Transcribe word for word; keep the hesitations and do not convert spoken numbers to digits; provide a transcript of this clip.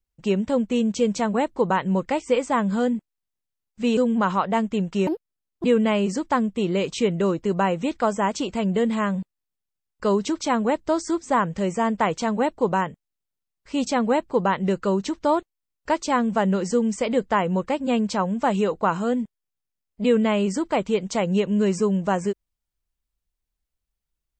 kiếm thông tin trên trang web của bạn một cách dễ dàng hơn. Vì dung mà họ đang tìm kiếm. Điều này giúp tăng tỷ lệ chuyển đổi từ bài viết có giá trị thành đơn hàng. Cấu trúc trang web tốt giúp giảm thời gian tải trang web của bạn. Khi trang web của bạn được cấu trúc tốt, các trang và nội dung sẽ được tải một cách nhanh chóng và hiệu quả hơn. Điều này giúp cải thiện trải nghiệm người dùng và dự